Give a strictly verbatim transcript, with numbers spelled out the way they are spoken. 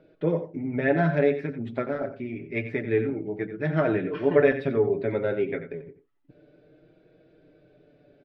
तो मैं ना हर एक से पूछता था कि एक सेब ले लूं, वो कहते थे हाँ ले लो, वो बड़े अच्छे लोग होते हैं, मना नहीं करते।